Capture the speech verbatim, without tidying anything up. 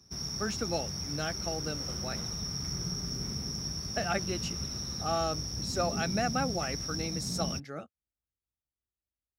First of all, do not call them the wife. I get you. Um, so I met my wife. Her name is Sandra.